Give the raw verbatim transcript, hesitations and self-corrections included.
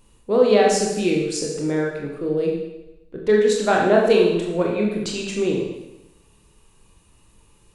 Well, yes, a few, said the American coolly, but they're just about nothing to what you could teach me.